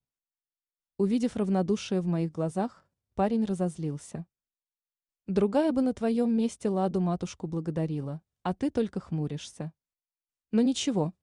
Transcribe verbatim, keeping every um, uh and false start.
Увидев равнодушие в моих глазах, парень разозлился. Другая бы на твоем месте Ладу матушку благодарила, а ты только хмуришься. Но ничего,